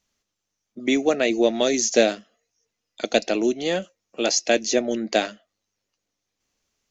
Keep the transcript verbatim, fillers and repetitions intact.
Viu en aiguamolls de, a Catalunya, l'Estatge Montà.